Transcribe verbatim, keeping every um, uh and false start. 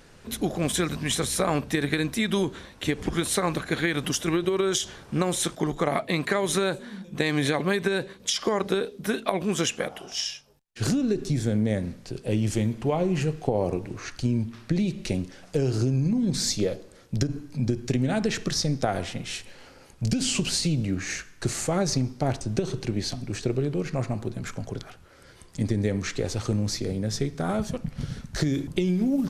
O Conselho de Administração ter garantido que a progressão da carreira dos trabalhadores não se colocará em causa, Demis Almeida discorda de alguns aspectos. Relativamente a eventuais acordos que impliquem a renúncia de determinadas percentagens de subsídios que fazem parte da retribuição dos trabalhadores, nós não podemos concordar. Entendemos que essa renúncia é inaceitável, que em último